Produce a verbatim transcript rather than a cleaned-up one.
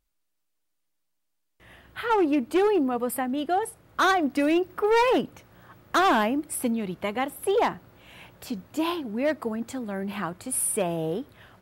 How are you doing, nuevos amigos? I'm doing great. I'm Señorita Garcia. Today we're going to learn how to say